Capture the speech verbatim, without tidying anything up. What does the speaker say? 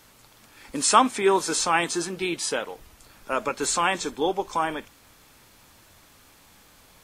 In some fields, the science is indeed settled, uh, but the science of global climate